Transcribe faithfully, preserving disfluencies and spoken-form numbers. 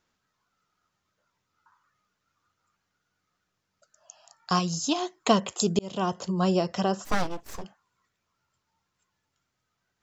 А я как тебе рад, моя красавица!